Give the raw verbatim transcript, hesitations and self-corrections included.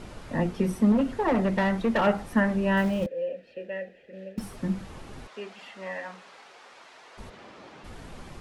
Yani kesinlikle öyle. Bence de artık sen de yani e, bir şeyler düşünmelisin diye düşünüyorum.